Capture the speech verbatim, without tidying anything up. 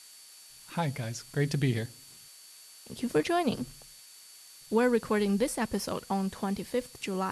Hi guys, great to be here. Thank you for joining. We're recording this episode on twenty-fifth of July.